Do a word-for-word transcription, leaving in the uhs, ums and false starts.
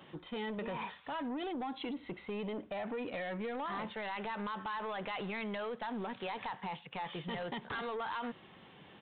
ten, because yes. God really wants you to succeed in every area of your life. That's right. I got my Bible. I got your notes. I'm lucky I got Pastor Kathy's notes. I'm a, I'm